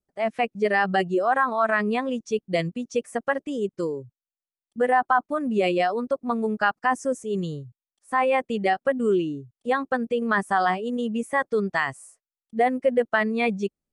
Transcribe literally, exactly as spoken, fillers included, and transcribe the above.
efek jera bagi orang-orang yang licik dan picik seperti itu. Berapapun biaya untuk mengungkap kasus ini, saya tidak peduli. Yang penting masalah ini bisa tuntas. Dan kedepannya jika